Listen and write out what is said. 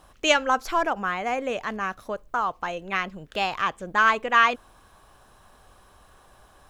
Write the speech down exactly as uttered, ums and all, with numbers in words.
เตรียมรับช่อดอกไม้ได้เลยอนาคตต่อไปงานของแกอาจจะได้ก็ได้